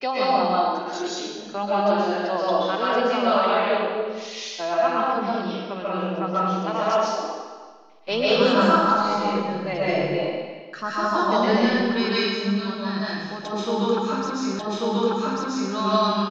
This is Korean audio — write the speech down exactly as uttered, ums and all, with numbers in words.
국경이나 그런 것들부터 좀 다른 생각을 하려고 하는 편이에요. 그러면 좀 그런 기분이 사라지죠. 애인이 네. 가사가 되는 노래를 듣는 거는 저도 가끔씩 저도 가끔씩 그런